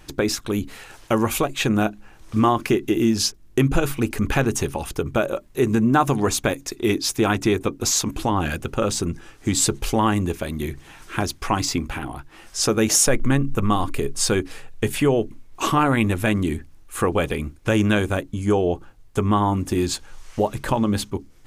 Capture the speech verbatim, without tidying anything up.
It's basically a reflection that the market is imperfectly competitive often, but in another respect, it's the idea that the supplier, the person who's supplying the venue, has pricing power. So they segment the market. So if you're hiring a venue for a wedding, they know that your demand is what economists would